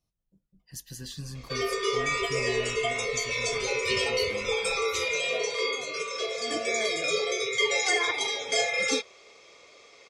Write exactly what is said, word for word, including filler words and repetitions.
His positions include support of key men within opposition to applications for new cuts.